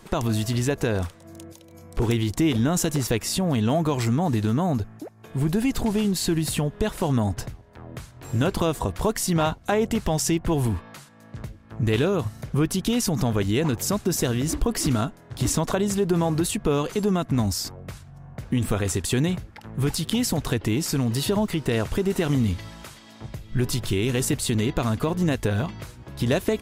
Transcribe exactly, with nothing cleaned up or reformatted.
par vos utilisateurs. Pour éviter l'insatisfaction et l'engorgement des demandes, vous devez trouver une solution performante. Notre offre Proxima a été pensée pour vous. Dès lors, vos tickets sont envoyés à notre centre de service Proxima qui centralise les demandes de support et de maintenance. Une fois réceptionnés, vos tickets sont traités selon différents critères prédéterminés. Le ticket est réceptionné par un coordinateur qui l'affecte